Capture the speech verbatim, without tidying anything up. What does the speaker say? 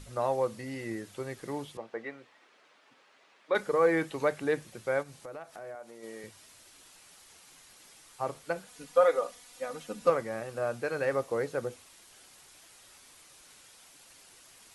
نعوض بيه توني كروس، محتاجين باك رايت وباك ليفت فاهم، فلا يعني حرف نفس الدرجة، يعني مش الدرجة، يعني احنا عندنا لعيبة كويسة بس